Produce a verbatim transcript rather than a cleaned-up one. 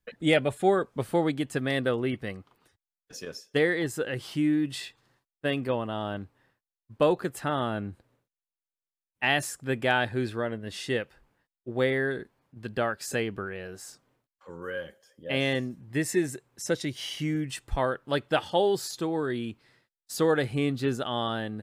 Yeah, before before we get to Mando leaping, yes, yes, there is a huge thing going on. Bo-Katan asked the guy who's running the ship where the Darksaber is. Correct. Yes. And this is such a huge part. Like, the whole story sort of hinges on